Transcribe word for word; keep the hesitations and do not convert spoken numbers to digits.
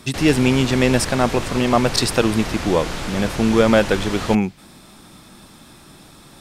Důležité je zmínit, že my dneska na platformě máme tři sta různých typů aut. My nefungujeme tak, že bychom